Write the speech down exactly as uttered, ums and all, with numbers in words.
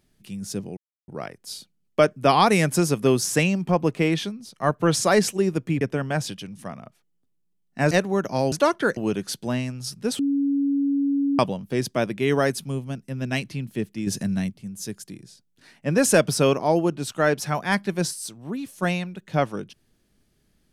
civil rights. But the audiences of those same publications are precisely the people get their message in front of. As Edward Allwood, Doctor Allwood explains, this problem faced by the gay rights movement in the nineteen fifties and nineteen sixties. In this episode, Allwood describes how activists reframed coverage